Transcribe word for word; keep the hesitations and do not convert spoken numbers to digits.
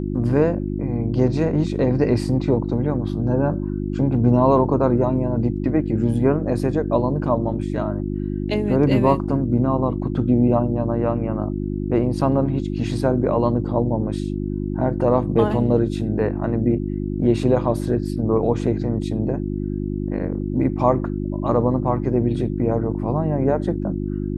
Ve e, gece hiç evde esinti yoktu biliyor musun? Neden? Çünkü binalar o kadar yan yana dip dibe ki rüzgarın esecek alanı kalmamış yani. Evet, Şöyle bir evet. baktım, binalar kutu gibi yan yana yan yana ve insanların hiç kişisel bir alanı kalmamış. Her taraf betonlar Aynen. içinde. Hani bir yeşile hasretsin böyle o şehrin içinde. E, bir park, arabanı park edebilecek bir yer yok falan. Yani gerçekten